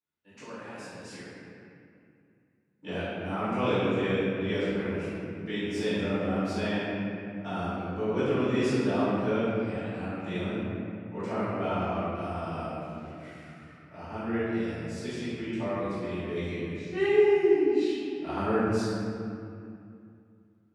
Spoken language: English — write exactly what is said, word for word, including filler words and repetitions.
Jordan Addison this year. Yeah, no, I'm totally with you. You guys are pretty much beating the same drum that I'm saying. Um, but with the release of Dalvin Cook and Adam Thielen, we're talking about uh, one hundred sixty-three targets being vacated. Sheesh. one hundred